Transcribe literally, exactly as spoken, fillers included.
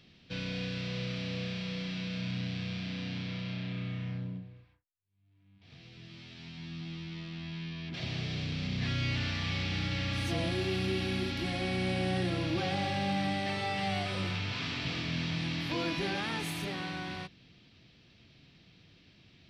The last time.